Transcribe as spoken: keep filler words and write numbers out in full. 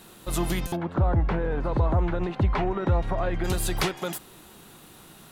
So wie du tragen Pelz, aber haben dann nicht die Kohle dafür eigenes Equipment.